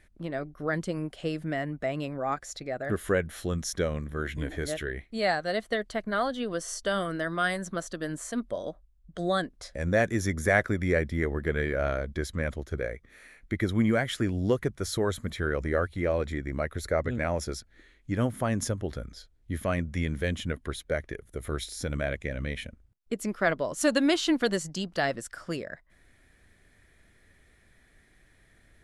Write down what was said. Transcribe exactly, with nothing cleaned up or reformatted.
you know, grunting cavemen banging rocks together. The Fred Flintstone version of history. Yeah, that if their technology was stone, their minds must have been simple, blunt. And that is exactly the idea we're going to uh, dismantle today. Because when you actually look at the source material, the archaeology, the microscopic mm. analysis, you don't find simpletons. You find the invention of perspective, the first cinematic animation. It's incredible. So the mission for this deep dive is clear.